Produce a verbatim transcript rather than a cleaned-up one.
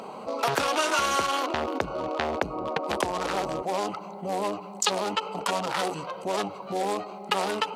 I'm coming out. I'm gonna have it one more time. I'm gonna have it one more night.